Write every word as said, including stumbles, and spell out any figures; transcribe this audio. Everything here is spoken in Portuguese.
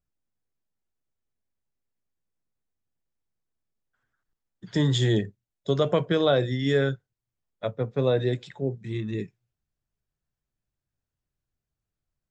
Entendi. Toda a papelaria, a papelaria que combine.